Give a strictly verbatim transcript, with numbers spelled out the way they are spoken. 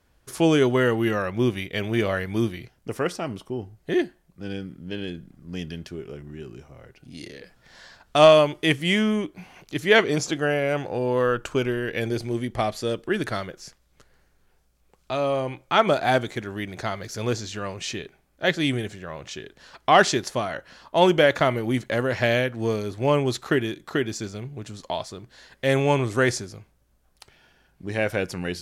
fully aware we are a movie, and we are a movie. The first time was cool. Yeah. Then it, then it leaned into it like really hard. Yeah. Um, if you if you have Instagram or Twitter and this movie pops up, read the comments. Um, I'm an advocate of reading the comics unless it's your own shit. Actually, even if it's your own shit. Our shit's fire. Only bad comment we've ever had was one was criti- criticism, which was awesome, and one was racism. We have had some racism